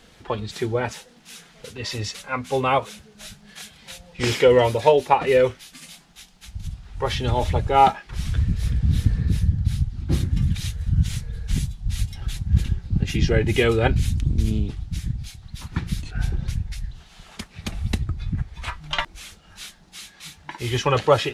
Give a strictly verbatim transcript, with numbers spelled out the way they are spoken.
Pointing's too wet, but this is ample now. You just go around the whole patio, brushing it off like that. And she's ready to go then. Mm. You just want to brush it